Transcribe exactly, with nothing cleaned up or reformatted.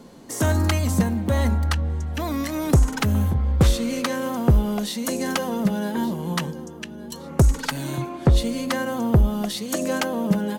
Sundays and bend. Mm-hmm. She got all, she got all I want. Yeah. She got all, she got all I